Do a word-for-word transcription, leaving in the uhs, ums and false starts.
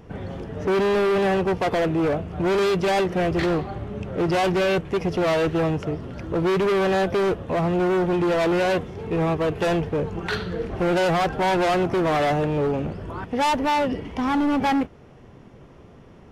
फिर लोगों ने हमको पकड़ दिया, बोले ये जाल खींच दो, ये जाल जबरदस्ती खिंचवा रहे थे हमसे। वो वीडियो बना के हम लोगों को लिया वाले आए वहाँ पर टेंट पे, फिर हाथ पाँव बांध के मारा है इन लोगों ने। रात भर थाने में बंद